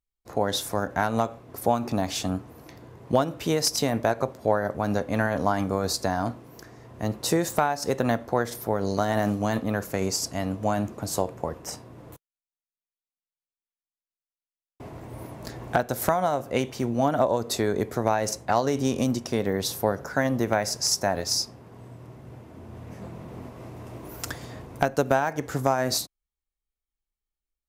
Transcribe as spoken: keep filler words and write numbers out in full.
ports for analog phone connection, one P S T N backup port when the internet line goes down, and two fast Ethernet ports for LAN and W A N interface, and one console port. At the front of A P one thousand two, it provides L E D indicators for current device status. At the back, it provides